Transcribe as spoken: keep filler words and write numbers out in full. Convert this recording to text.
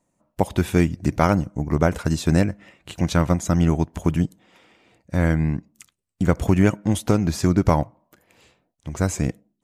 portefeuille d'épargne au global traditionnel qui contient vingt-cinq mille euros de produits, euh, il va produire onze tonnes de C O deux par an. Donc ça, c'est